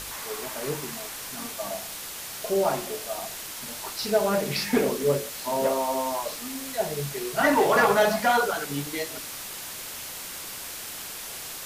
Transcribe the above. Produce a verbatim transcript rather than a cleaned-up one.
やっぱよくもなんか怖いとか口が悪いみたいなのを言われて、ああそうじゃねえけど、でも俺同じ関西の人間